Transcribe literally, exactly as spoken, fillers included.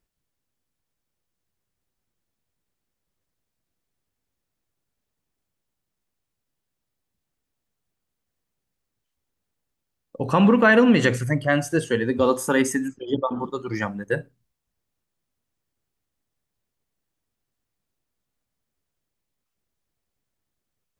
Okan Buruk ayrılmayacak zaten, kendisi de söyledi. Galatasaray istediği sürece ben burada duracağım dedi.